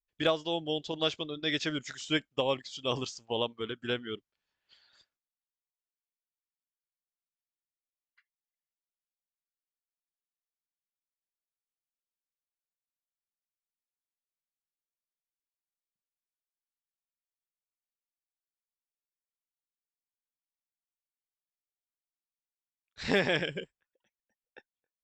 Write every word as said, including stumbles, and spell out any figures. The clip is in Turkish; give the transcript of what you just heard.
Biraz da o monotonlaşmanın önüne geçebilir. Çünkü sürekli dağlık üstüne alırsın falan böyle bilemiyorum.